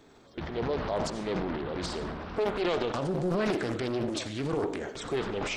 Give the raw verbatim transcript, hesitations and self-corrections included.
Немного оценивали, а все. Полпериода. А вы бывали когда-нибудь в Европе? С